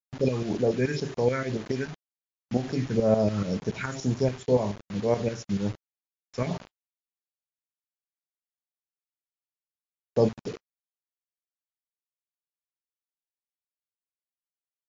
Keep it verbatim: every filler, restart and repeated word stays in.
لو لو دارس القواعد وكده ممكن تبقى تتحسن فيها بسرعة في موضوع الرسم ده، صح؟ طب